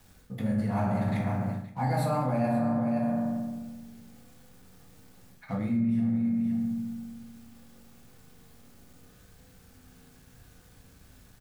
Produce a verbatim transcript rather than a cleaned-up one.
كنت بتلعب يا اخي حاجه صعبه يا اخي. حبيبي حبيبي.